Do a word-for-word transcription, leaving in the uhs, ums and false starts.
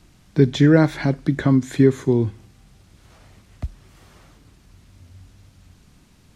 The giraffe had become fearful.